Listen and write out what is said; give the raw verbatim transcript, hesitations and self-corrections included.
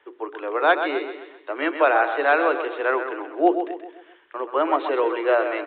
Porque la verdad que también para hacer algo hay que hacer algo que nos guste. No lo podemos hacer obligadamente.